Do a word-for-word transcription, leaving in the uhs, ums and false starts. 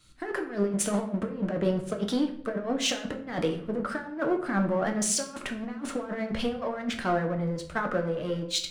Hunkum leads the whole breed by being flaky, brittle, sharp, and nutty, with a crown that will crumble and a soft, mouth-watering pale orange color when it is properly aged.